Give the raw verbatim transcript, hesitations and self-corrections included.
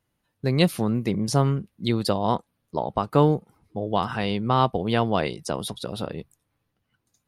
另一款點心要咗蘿蔔糕，冇話係孖寶優惠就縮咗水